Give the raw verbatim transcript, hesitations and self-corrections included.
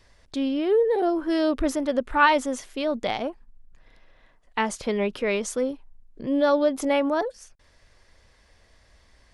"Do you know who presented the prizes field day?" asked Henry curiously. "Know what his name was?"